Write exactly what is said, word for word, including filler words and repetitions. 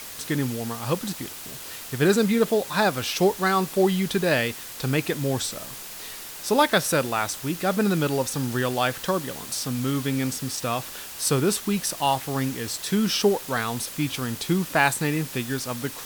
It's getting warmer. I hope it's beautiful. If it isn't beautiful, I have a short round for you today to make it more so. So like I said last week, I've been in the middle of some real-life turbulence, some moving and some stuff, so this week's offering is two short rounds featuring two fascinating figures of the